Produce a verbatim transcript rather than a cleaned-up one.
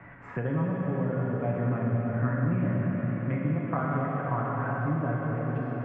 Sitting on the floor of the bedroom I'm currently in, making a project on As You Like It, which is